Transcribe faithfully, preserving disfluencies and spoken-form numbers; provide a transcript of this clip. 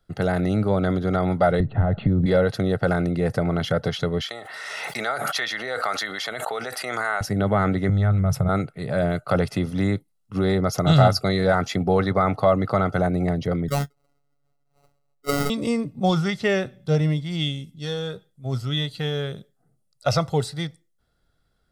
پلنینگ و نمیدونم برای که هر کیو بیارتون یه پلنینگ احتمالاً شاید داشته باشین. اینا چجوریه کانتریبیوشن کل تیم هست؟ اینا با هم دیگه میان مثلا کالکتیولی روی مثلا فرض کنید یه همچین بوردی با هم کار میکنن، پلنینگ انجام میدن. این این موضوعی که داری میگی یه موضوعیه که اصلا پرسیدید